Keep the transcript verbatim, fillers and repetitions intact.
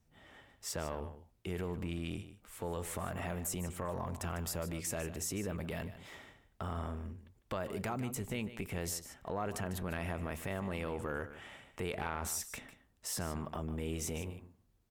So it'll be full of fun. I haven't seen them for a long time, so I'd be excited to see them again. Um, but it got me to think, because a lot of times when I have my family over, they ask some amazing